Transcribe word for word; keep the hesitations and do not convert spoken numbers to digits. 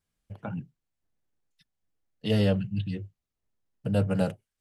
Iya, iya benar, ya. Benar-benar.